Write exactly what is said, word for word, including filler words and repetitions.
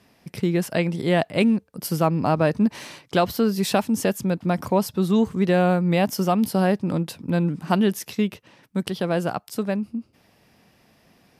Krieges eigentlich eher eng zusammenarbeiten. Glaubst du, sie schaffen es jetzt mit Macrons Besuch wieder mehr zusammenzuhalten und einen Handelskrieg möglicherweise abzuwenden?